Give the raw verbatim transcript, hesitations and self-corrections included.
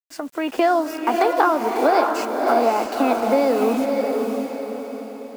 Some free kills. I think that was a glitch. Oh yeah, I can't do.